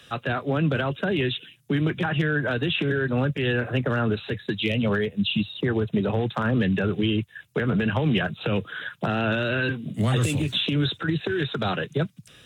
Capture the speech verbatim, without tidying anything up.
about that one, but I'll tell you, we got here uh, this year in Olympia, I think around the sixth of January, and she's here with me the whole time, and uh, we, we haven't been home yet. So uh, I think it, she was pretty serious about it. Yep.